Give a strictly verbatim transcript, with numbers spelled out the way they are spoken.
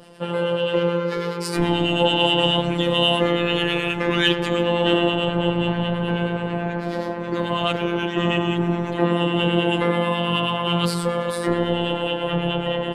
나를 인도하소서.